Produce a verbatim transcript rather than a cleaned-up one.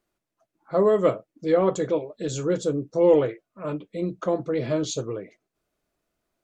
However, the article is written poorly and incomprehensibly.